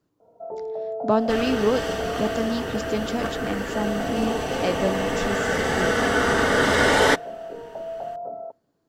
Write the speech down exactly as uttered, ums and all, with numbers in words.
Boundary Road, Bethany Christian Church and Seventh-day Adventist School.